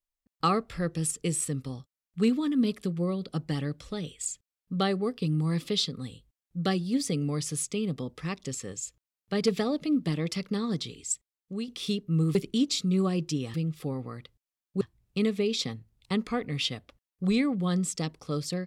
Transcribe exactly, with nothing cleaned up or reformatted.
Our purpose is simple. We want to make the world a better place by working more efficiently, by using more sustainable practices, by developing better technologies. We keep moving with each new idea moving forward. With innovation and partnership, we're one step closer